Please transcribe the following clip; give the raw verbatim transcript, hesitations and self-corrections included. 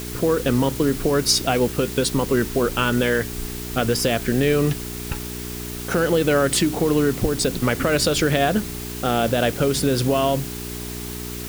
report and monthly reports. I will put this monthly report on there uh, this afternoon. Currently, there are two quarterly reports that my predecessor had uh, that I posted as well.